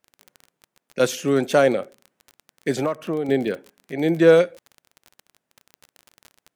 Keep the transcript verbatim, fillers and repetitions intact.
That's true in China. It's not true in India. In India,